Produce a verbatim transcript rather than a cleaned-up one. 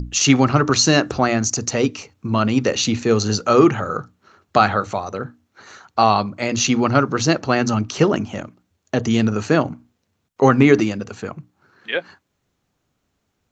she one hundred percent plans to take money that she feels is owed her by her father. Um, and she one hundred percent plans on killing him at the end of the film or near the end of the film. Yeah.